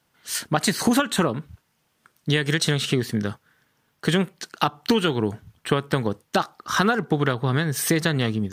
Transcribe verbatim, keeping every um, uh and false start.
마치 소설처럼 이야기를 진행시키고 있습니다. 그중 압도적으로 좋았던 것 딱 하나를 뽑으라고 하면 세잔 이야기입니다.